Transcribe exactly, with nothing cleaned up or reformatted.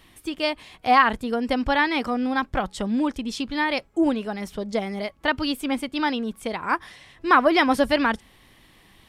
e arti contemporanee con un approccio multidisciplinare unico nel suo genere. Tra pochissime settimane inizierà, ma vogliamo soffermarci